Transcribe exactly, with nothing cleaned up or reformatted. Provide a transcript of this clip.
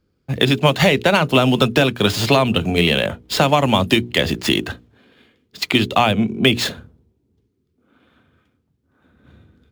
Ja sitten mä oon, hei, tänään tulee muuten telkkarista Slumdog Millionaire. Sä varmaan tykkäisit siitä. Sitten kysyt, ai, miksi?